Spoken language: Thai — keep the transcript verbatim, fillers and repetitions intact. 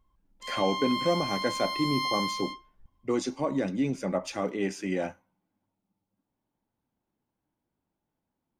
เขาเป็นพระมหากษัตริย์ที่มีความสุขโดยเฉพาะอย่างยิ่งสำหรับชาวเอเชีย